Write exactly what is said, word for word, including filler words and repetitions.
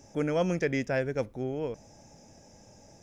กูนึกว่ามึงจะดีใจไปกับกู